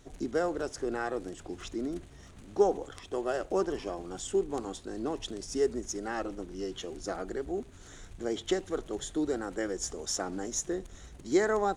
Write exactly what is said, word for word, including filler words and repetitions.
i Beogradskoj narodnoj skupštini govor što ga je održao na sudbonosnoj noćnoj sjednici Narodnog vijeća u Zagrebu dvadeset četvrtog studena devetsto osamnaeste. vjerovatno